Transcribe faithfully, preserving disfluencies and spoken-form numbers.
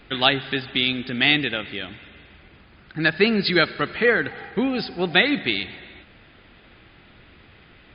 Your life is being demanded of you. And the things you have prepared, whose will they be?